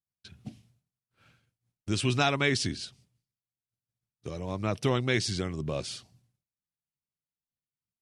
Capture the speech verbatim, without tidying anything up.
This was not a Macy's. So I don't, I'm not throwing Macy's under the bus.